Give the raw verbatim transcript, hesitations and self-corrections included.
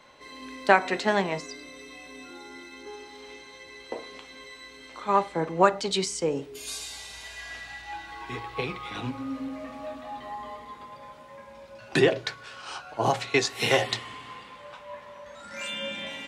Doctor Tillinghast. Crawford, what did you see? It ate him. Bit off his head.